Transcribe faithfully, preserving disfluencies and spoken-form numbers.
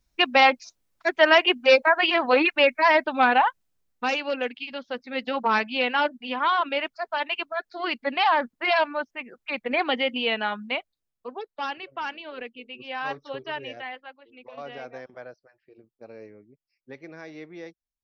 के बैठ पता चला कि बेटा तो ये वही बेटा है तुम्हारा। भाई वो लड़की तो सच में जो भागी है ना, और यहाँ मेरे पास आने के बाद तो वो इतने हंसे, हम उससे उसके इतने मजे लिए ना हमने। और वो पानी पानी हो रखी थी कि उसको यार छोड़ सोचा दो नहीं यार, था ऐसा कुछ निकल बहुत ज्यादा जाएगा। एम्बेरसमेंट फील कर रही होगी। लेकिन हाँ, ये भी है